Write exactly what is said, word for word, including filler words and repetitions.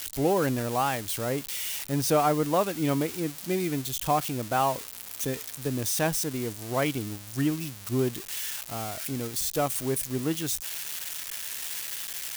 explore in their lives, right? And so I would love it, you know, maybe, maybe even just talking about the, the necessity of writing really good, uh, you know, stuff with religious